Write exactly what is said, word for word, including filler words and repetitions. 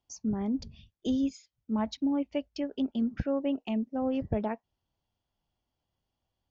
enforcement is much more effective in improving employee productivity